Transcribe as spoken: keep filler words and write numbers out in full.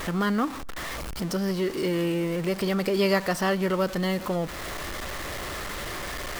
hermano. Entonces yo, eh, el día que yo me llegue a casar, yo lo voy a tener como